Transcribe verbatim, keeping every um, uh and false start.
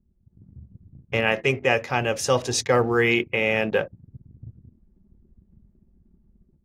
And I think that kind of self-discovery and